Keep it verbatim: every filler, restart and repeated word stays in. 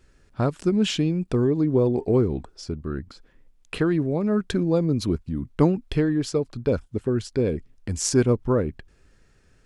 "Have the machine thoroughly well oiled," said Briggs. "Carry one or two lemons with you. Don't tear yourself to death the first day. And sit upright."